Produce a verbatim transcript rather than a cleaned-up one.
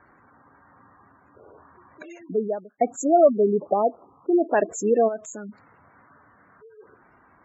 Да я бы хотела бы летать, телепортироваться.